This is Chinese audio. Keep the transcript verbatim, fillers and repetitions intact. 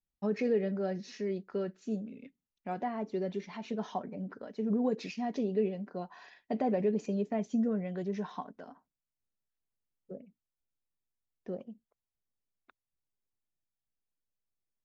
然后这个人格是一个妓女，然后大家觉得就是他是个好人格，就是如果只剩下这一个人格，那代表这个嫌疑犯心中的人格就是好的。对对，